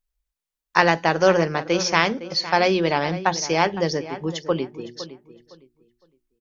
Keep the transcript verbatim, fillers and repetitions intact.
A la tardor del mateix any es fa l'alliberament parcial dels detinguts polítics.